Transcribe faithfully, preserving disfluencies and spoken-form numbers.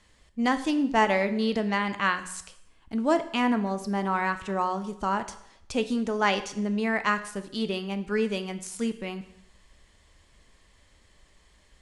Nothing better need a man ask. And what animals men are after all, he thought, taking delight in the mere acts of eating and breathing and sleeping.